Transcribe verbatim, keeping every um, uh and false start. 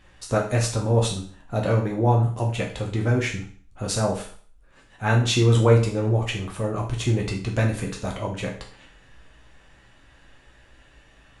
that Esther Mawson had only one object of devotion, herself, and she was waiting and watching for an opportunity to benefit that object.